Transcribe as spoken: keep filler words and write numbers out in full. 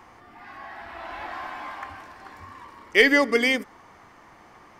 If you believe